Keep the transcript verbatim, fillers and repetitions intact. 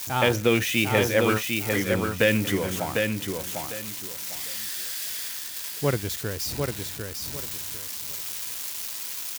ah, as though she has ever she has ever been to a farm. Been to a farm. What a disgrace! What a disgrace! What a disgrace!